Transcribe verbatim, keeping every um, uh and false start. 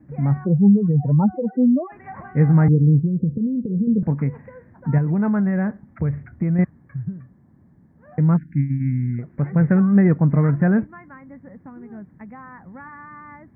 más profundos, y entre más profundo es mayor la influencia. Es muy interesante porque de alguna manera pues tiene temas que pues pueden ser medio controversiales,